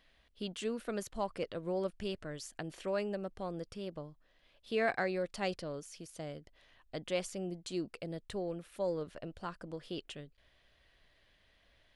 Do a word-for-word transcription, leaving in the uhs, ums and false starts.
He drew from his pocket a roll of papers, and throwing them upon the table, "Here are your titles," he said, addressing the Duke in a tone full of implacable hatred.